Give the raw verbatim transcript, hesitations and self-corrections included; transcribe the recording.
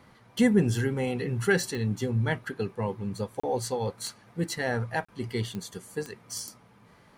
Gibbons remained interested in geometrical problems of all sorts which have applications to physics.